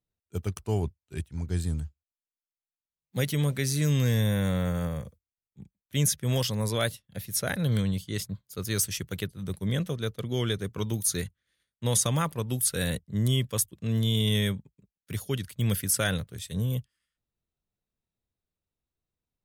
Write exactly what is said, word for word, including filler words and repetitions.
Это кто вот эти магазины? Эти магазины, в принципе, можно назвать официальными. У них есть соответствующие пакеты документов для торговли этой продукцией. Но сама продукция не, посту... не приходит к ним официально. То есть они